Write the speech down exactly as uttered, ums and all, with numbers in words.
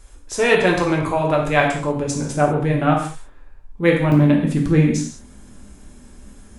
Say a gentleman called up theatrical business. That will be enough. Wait one minute, if you please.